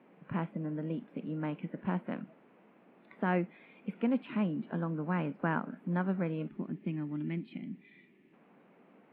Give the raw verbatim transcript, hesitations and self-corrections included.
person and the leaps that you make as a person. So it's going to change along the way as well. That's another really important thing I want to mention.